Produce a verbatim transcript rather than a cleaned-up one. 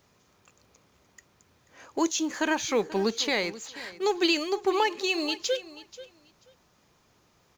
Очень хорошо получается. Ну блин, ну помоги мне чуть.